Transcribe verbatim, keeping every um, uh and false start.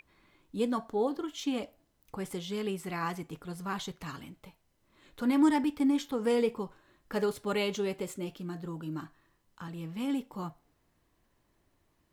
jedno područje koje se želi izraziti kroz vaše talente. To ne mora biti nešto veliko kada uspoređujete s nekima drugima, ali je veliko